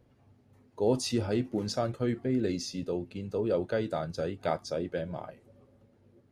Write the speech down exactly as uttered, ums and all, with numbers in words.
嗰次喺半山區卑利士道見到有雞蛋仔格仔餅賣